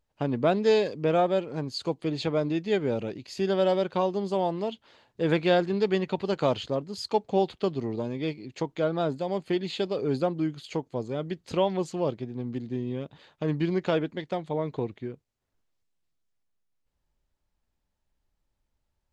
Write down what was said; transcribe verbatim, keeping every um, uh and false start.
Hani ben de beraber hani Skop ve Lisha bendeydi ya bir ara. İkisiyle beraber kaldığım zamanlar eve geldiğimde beni kapıda karşılardı. Skop koltukta dururdu. Hani ge- çok gelmezdi ama Felicia'da özlem duygusu çok fazla. Yani bir travması var kedinin bildiğin ya. Hani birini kaybetmekten falan korkuyor.